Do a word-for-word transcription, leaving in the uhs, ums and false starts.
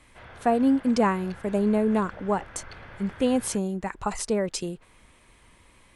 fighting and dying for they know not what, and fancying that posterity